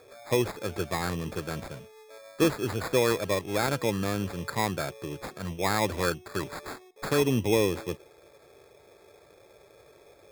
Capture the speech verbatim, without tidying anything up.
host of Divine Intervention. This is a story about radical nuns in combat boots and wild-haired priests, trading blows with